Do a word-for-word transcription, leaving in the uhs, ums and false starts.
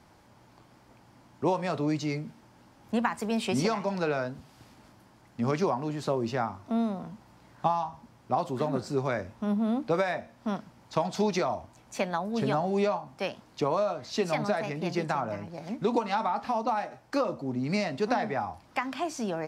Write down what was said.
如果没有读易经，你把这边学起来，你用功的人，你回去网络去搜一下，嗯，啊，老祖宗的智慧，嗯哼，对不对？嗯，从初九。 潜龙勿用，潜龙勿用。对，九二现龙在田，利见大人。如果你要把它套在个股里面，就代表刚开始有人。